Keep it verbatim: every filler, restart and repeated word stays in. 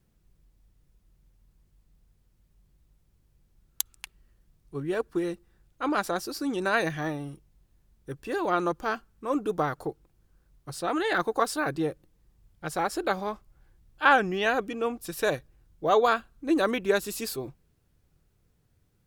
Owia pue ama asase so nyinaa yɛ hann. Epie wɔ anɔpa na ɔndu baako. Ɔsram no yɛ akokɔ sradeɛ. Asase da hɔ a nnua binom te sɛ wawa ne nyame dua sisi so.